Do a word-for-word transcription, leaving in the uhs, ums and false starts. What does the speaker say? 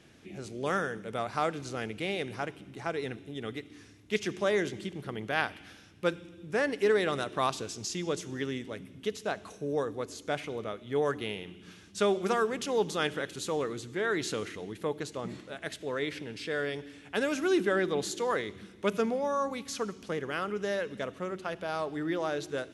has learned about how to design a game and how to how to you know get get your players and keep them coming back. But then iterate on that process and see what's really like get to that core of what's special about your game. So with our original design for Extrasolar, it was very social. We focused on exploration and sharing, and there was really very little story. But the more we sort of played around with it, we got a prototype out, we realized that